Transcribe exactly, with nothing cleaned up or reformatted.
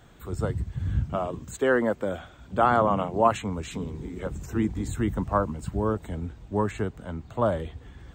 It was like uh, staring at the dial on a washing machine. You have three, these three compartments: work and worship and play.